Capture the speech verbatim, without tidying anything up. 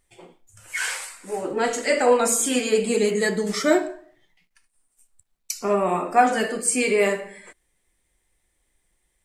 Вот, значит, это у нас серия гелей для душа. Каждая тут серия